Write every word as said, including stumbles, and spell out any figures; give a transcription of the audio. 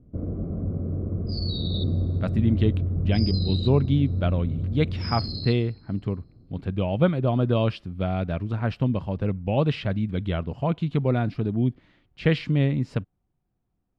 پس دیدیم که یک جنگ بزرگی برای یک هفته همینطور متداوم ادامه داشت و در روز هشتم به خاطر باد شدید و گرد و خاکی که بلند شده بود چشم این